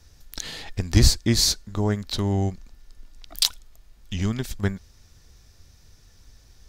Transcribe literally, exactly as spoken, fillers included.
And this is going to unify when